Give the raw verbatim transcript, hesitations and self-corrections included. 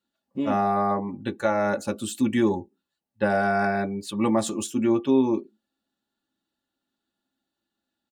hmm. um, dekat satu studio. Dan sebelum masuk studio tu